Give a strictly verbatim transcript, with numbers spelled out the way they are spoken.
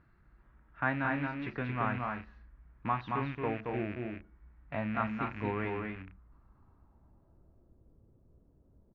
Hainanese chicken rice, mushroom tofu, and nasi goreng.